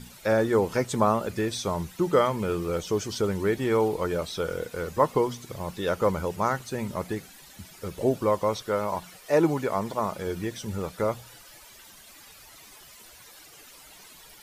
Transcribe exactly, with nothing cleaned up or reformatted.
er jo rigtig meget af det, som du gør med uh, Social Selling Radio og jeres uh, blogpost, og det jeg gør med Help Marketing, og det uh, BroBlog også gør, og alle mulige andre uh, virksomheder gør.